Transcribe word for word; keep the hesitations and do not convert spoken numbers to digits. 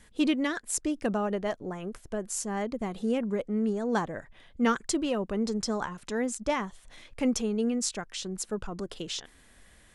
He did not speak about it at length, but said that he had written me a letter, not to be opened until after his death, containing instructions for publication.